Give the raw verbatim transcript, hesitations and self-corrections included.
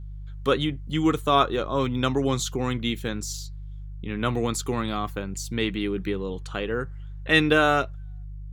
But you you would have thought, oh, number one scoring defense, you know, number one scoring offense, maybe it would be a little tighter. And uh,